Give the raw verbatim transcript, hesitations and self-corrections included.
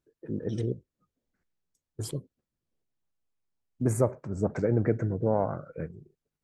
ال- اللي هي بالظبط بالظبط بالظبط، لان بجد الموضوع يعني